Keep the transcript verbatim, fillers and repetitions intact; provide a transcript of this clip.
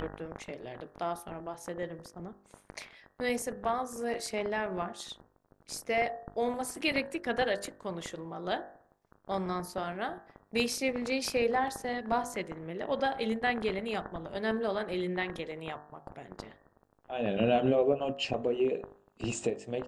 gördüğüm şeylerdi. Daha sonra bahsederim sana. Neyse bazı şeyler var. İşte olması gerektiği kadar açık konuşulmalı. Ondan sonra değiştirebileceği şeylerse bahsedilmeli. O da elinden geleni yapmalı. Önemli olan elinden geleni yapmak bence. Aynen, önemli olan o çabayı hissetmek